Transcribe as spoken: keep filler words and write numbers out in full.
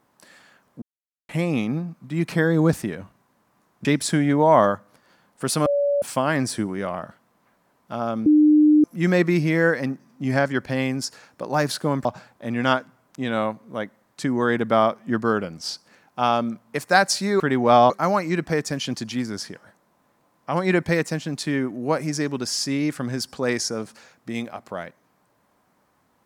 What pain do you carry with you? It shapes who you are. For some of us, it defines who we are. Um, you may be here and you have your pains, but life's going well, and you're not, you know, like too worried about your burdens. Um, if that's you pretty well, I want you to pay attention to Jesus here. I want you to pay attention to what he's able to see from his place of being upright.